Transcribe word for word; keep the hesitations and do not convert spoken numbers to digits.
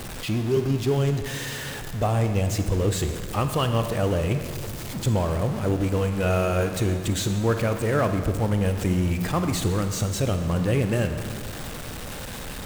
She will be joined by Nancy Pelosi. I'm flying off to L A tomorrow. I will be going uh, to do some work out there. I'll be performing at the Comedy Store on Sunset on Monday, and then